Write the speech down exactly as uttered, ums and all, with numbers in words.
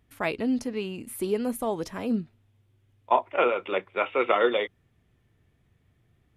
frightening to be seeing this all the time. Oh, like, this is our, like,